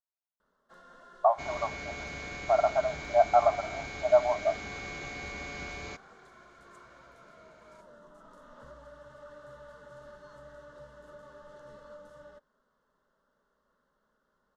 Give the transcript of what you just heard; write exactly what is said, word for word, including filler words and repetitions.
El seu nom científic fa referència a la presència de borbons.